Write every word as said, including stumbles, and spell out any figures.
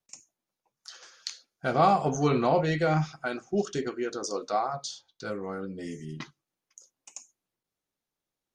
Er war, obwohl Norweger, ein hochdekorierter Soldat der Royal Navy.